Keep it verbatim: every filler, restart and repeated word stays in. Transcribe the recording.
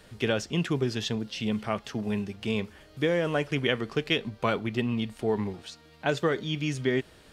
get us into a position with Chi and Pao to win the game. Very unlikely we ever click it, but we didn't need four moves. As for our E Vs, very